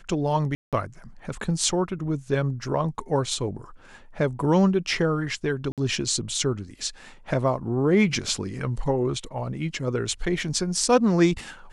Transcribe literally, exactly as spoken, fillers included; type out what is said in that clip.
along beside them, have consorted with them drunk or sober, have grown to cherish their delicious absurdities, have outrageously imposed on each other's patience, and suddenly